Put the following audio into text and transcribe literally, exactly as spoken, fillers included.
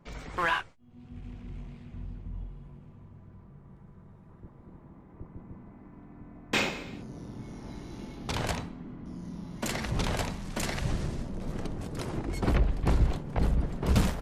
Rock.